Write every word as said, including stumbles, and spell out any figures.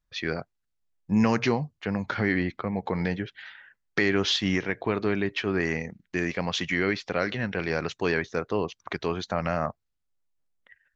ciudad. No yo, yo nunca viví como con ellos, pero sí recuerdo el hecho de, de, digamos, si yo iba a visitar a alguien, en realidad los podía visitar a todos, porque todos estaban a